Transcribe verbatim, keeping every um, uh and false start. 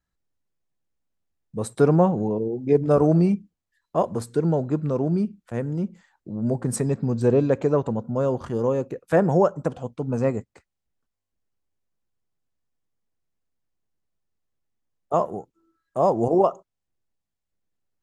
بسطرمه وجبنه رومي. اه بسطرمه وجبنه رومي فاهمني. وممكن سنه موتزاريلا كده وطماطمايه وخيرايه كده فاهم، هو انت بتحطه بمزاجك. اه و... اه وهو